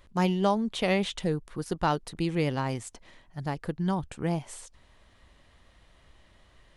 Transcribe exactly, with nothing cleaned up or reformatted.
My long-cherished hope was about to be realized, and I could not rest.